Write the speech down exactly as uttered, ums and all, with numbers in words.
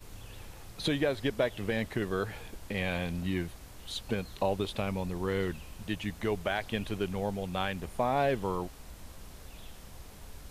So you guys get back to Vancouver and you've spent all this time on the road. Did you go back into the normal nine to five, or